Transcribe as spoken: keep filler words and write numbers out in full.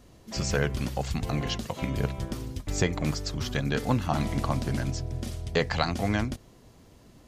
zu selten offen angesprochen wird. Senkungszustände und Harninkontinenz, Erkrankungen